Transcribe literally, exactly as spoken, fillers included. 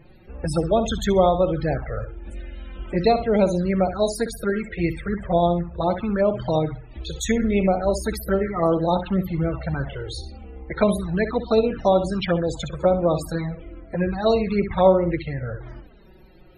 is a one to two outlet adapter. The adapter has a NEMA L six thirty P three-prong locking male plug to two NEMA L six thirty R locking female connectors. It comes with nickel-plated plugs and terminals to prevent rusting, and an L E D power indicator.